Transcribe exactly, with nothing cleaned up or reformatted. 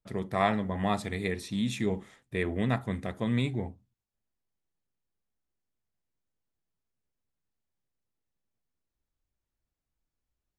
trotar, nos vamos a hacer ejercicio, de una, contá conmigo.